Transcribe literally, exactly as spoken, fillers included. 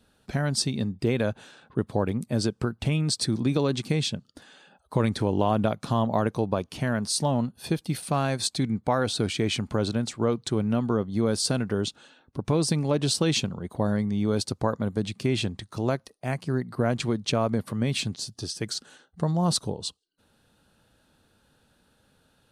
transparency in data reporting as it pertains to legal education. According to a law dot com article by Karen Sloan, fifty-five Student Bar Association presidents wrote to a number of U S senators proposing legislation requiring the U S Department of Education to collect accurate graduate job information statistics from law schools.